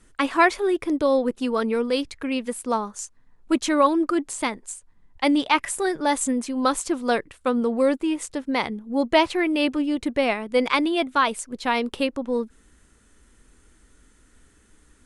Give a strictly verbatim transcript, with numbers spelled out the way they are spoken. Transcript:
I heartily condole with you on your late grievous loss, with your own good sense, and the excellent lessons you must have learnt from the worthiest of men will better enable you to bear than any advice which I am capable of.